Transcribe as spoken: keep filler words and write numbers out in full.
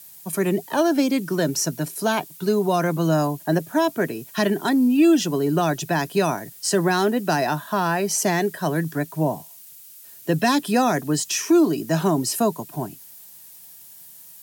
offered an elevated glimpse of the flat blue water below, and the property had an unusually large backyard surrounded by a high sand-colored brick wall. The backyard was truly the home's focal point.